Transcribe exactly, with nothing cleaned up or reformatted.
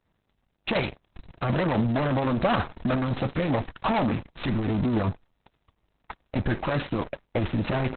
Cioè, avremo buona volontà, ma non sapremo come seguire Dio. E per questo è essenziale